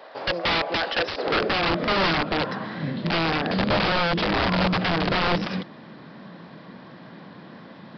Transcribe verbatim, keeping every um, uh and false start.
involve not just football and polo, but uh, the age and uh,